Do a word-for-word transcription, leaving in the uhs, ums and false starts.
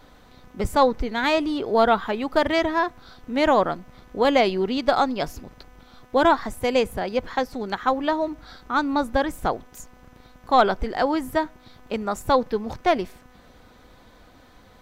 بصوت عالي وراح يكررها مرارا ولا يريد أن يصمت. وراح الثلاثة يبحثون حولهم عن مصدر الصوت. قالت الأوزة: إن الصوت مختلف.